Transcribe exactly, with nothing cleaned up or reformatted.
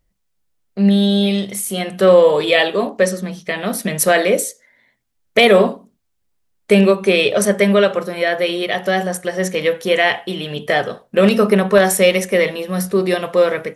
mil ciento y algo pesos mexicanos mensuales, pero tengo que, o sea, tengo la oportunidad de ir a todas las clases que yo quiera ilimitado. Lo único que no puedo hacer es que del mismo estudio no puedo repetir